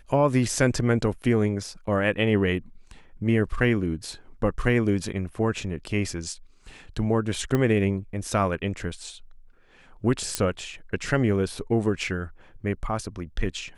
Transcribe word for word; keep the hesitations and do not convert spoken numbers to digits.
All these sentimental feelings are at any rate mere preludes, but preludes in fortunate cases, to more discriminating and solid interests, which such a tremulous overture may possibly pitch